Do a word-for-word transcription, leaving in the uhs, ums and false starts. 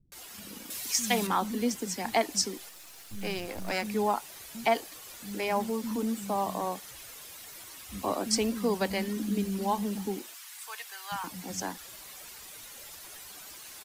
ekstremt meget på listetager altid. Øh, og jeg gjorde alt, hvad jeg overhovedet kunne for at, at, at tænke på, hvordan min mor hun kunne få det bedre. Altså,